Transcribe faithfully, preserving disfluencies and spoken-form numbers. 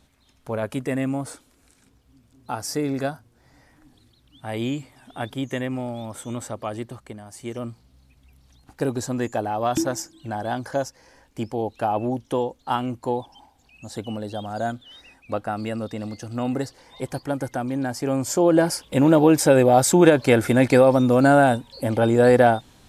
Por aquí tenemos acelga. Ahí, aquí tenemos unos zapallitos que nacieron, creo que son de calabazas naranjas, tipo cabuto, anco, no sé cómo le llamarán, va cambiando, tiene muchos nombres. Estas plantas también nacieron solas en una bolsa de basura que al final quedó abandonada, en realidad era